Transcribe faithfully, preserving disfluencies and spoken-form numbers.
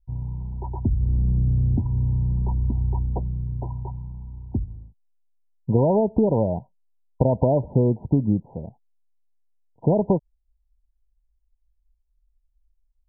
Глава первая. Пропавшая экспедиция. Карпов